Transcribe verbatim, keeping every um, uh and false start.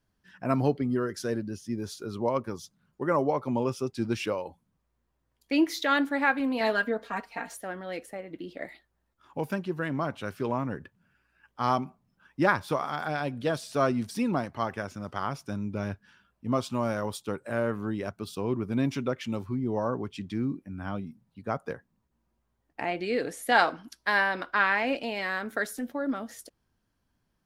And I'm hoping you're excited to see this as well, because we're going to welcome Melissa to the show. Thanks, John, for having me. I love your podcast, so I'm really excited to be here. Oh, thank you very much. I feel honored. Um, yeah, so I, I guess uh, you've seen my podcast in the past, and uh, you must know I will start every episode with an introduction of who you are, what you do, and how you, you got there. I do. So um, I am, first and foremost,